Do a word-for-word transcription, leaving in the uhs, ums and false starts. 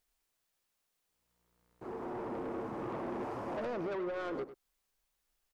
And here we are.